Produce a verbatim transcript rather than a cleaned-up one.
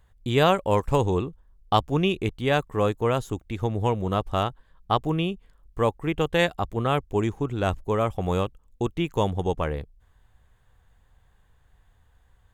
ইয়াৰ অৰ্থ হ'ল আপুনি এতিয়া ক্ৰয় কৰা চুক্তিসমূহৰ মুনাফা আপুনি প্ৰকৃততে আপোনাৰ পৰিশোধ লাভ কৰাৰ সময়ত অতি কম হ'ব পাৰে।